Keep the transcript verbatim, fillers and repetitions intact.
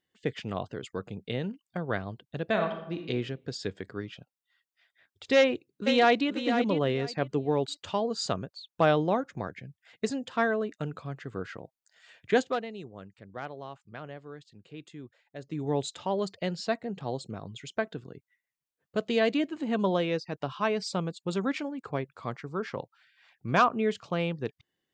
fiction authors working in, around, and about the Asia-Pacific region. Today, the idea that the Himalayas have the world's tallest summits by a large margin is entirely uncontroversial. Just about anyone can rattle off Mount Everest and K two as the world's tallest and second tallest mountains, respectively. But the idea that the Himalayas had the highest summits was originally quite controversial. Mountaineers claimed that